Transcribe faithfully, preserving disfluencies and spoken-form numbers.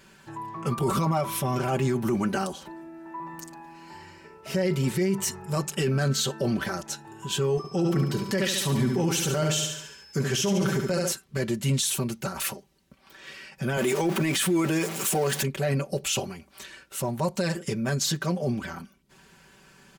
Een programma van Radio Bloemendaal. Gij die weet wat in mensen omgaat, zo opent de tekst van Huub Oosterhuis een gezongen gebed bij de dienst van de tafel. En na die openingswoorden volgt een kleine opsomming van wat er in mensen kan omgaan.